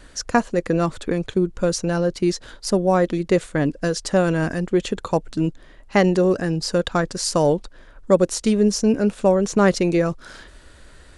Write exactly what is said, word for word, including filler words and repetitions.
is Catholic enough to include personalities so widely different as Turner and Richard Cobden, Handel and Sir Titus Salt, Robert Stevenson and Florence Nightingale.